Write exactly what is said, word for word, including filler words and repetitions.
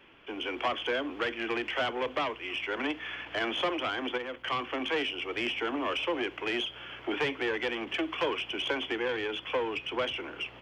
In Potsdam regularly travel about East Germany, and sometimes they have confrontations with East German or Soviet police who think they are getting too close to sensitive areas closed to Westerners.